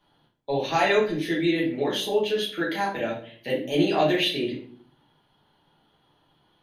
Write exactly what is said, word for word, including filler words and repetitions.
Ohio contributed more soldiers per capita than any other state.